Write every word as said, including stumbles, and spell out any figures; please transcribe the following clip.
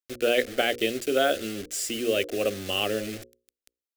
back back into that and see like what a modern